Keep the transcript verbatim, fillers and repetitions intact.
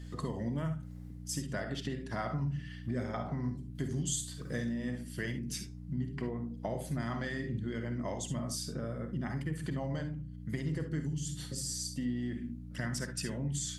Corona sich dargestellt haben. Wir haben bewusst eine Fremdmittelaufnahme in höherem Ausmaß äh, in Angriff genommen. Weniger bewusst ist die Transaktions-